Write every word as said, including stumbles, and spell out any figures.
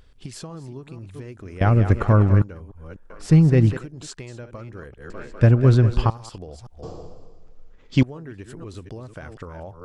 He saw him looking vaguely out of the car window, saying that he couldn't stand up under it, that it was impossible. He wondered if it was a bluff after all.